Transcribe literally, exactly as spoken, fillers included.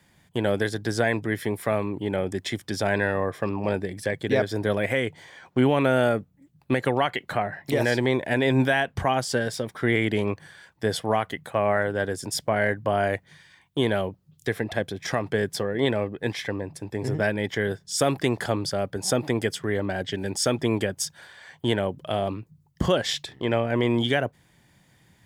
you know, there's a design briefing from, you know, the chief designer or from one of the executives, yep. and they're like, hey, we want to make a rocket car. You yes. know what I mean? And in that process of creating this rocket car that is inspired by, you know, different types of trumpets or, you know, instruments and things mm-hmm. of that nature, something comes up and something gets reimagined and something gets, you know, um, pushed. You know, I mean, you got to